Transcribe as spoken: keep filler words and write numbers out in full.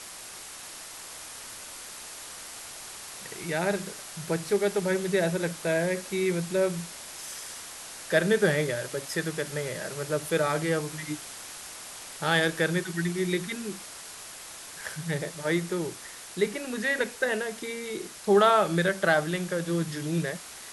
यार बच्चों का तो भाई मुझे ऐसा लगता है कि मतलब करने तो है यार, बच्चे तो करने हैं यार, मतलब फिर आगे अब भी। हाँ यार करने तो पड़ेंगे लेकिन वही तो। लेकिन मुझे लगता है ना कि थोड़ा मेरा ट्रैवलिंग का जो जुनून है